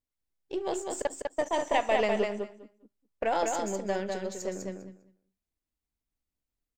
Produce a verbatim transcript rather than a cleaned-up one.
E E você você está está trabalhando trabalhando próximo próximo da de onde onde você você